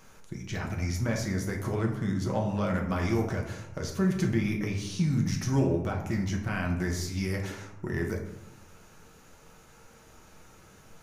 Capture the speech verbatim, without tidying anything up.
The Japanese Messi, as they call him, who's on loan at Mallorca, has proved to be a huge draw back in Japan this year, with